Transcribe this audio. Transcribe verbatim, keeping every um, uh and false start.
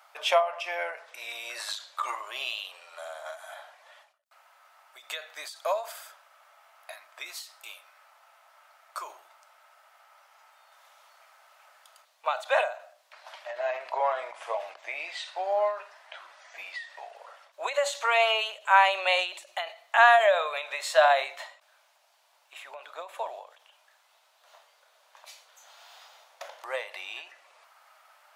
The charger is green. We get this off and this in. Cool. Much better. And I'm going from this board to this board. With a spray, I made an arrow in this side. If you want to go forward. Ready?